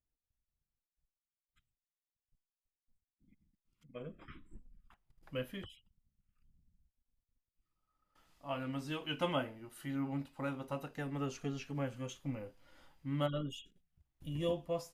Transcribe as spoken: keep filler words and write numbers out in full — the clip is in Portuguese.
Bem, bem fixe. Olha, mas eu, eu também, eu prefiro muito puré de batata, que é uma das coisas que eu mais gosto de comer. Mas, e eu posso